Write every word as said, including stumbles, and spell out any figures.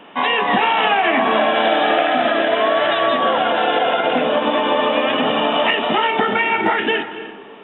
It's time! It's time for Man versus